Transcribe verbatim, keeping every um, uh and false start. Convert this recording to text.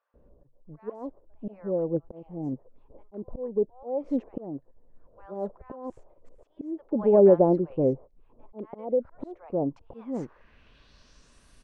Grasp the hair with both hands and pull with all his strength, while Scrap seized the boy around his waist and added her strength to his.